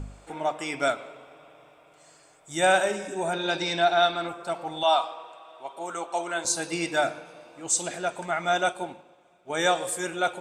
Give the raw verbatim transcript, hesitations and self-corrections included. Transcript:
رقيبا يا أيها الذين آمنوا اتقوا الله وقولوا قولا سديدا يصلح لكم أعمالكم ويغفر لكم